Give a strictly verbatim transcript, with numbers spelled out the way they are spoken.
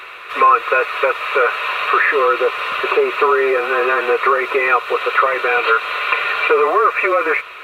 month. That's that's uh, for sure. The, the K three and then and the Drake amp with the tri-bounder. So there were a few others.